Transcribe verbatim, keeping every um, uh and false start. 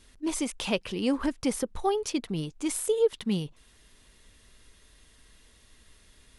Missus Keckley, you have disappointed me, deceived me.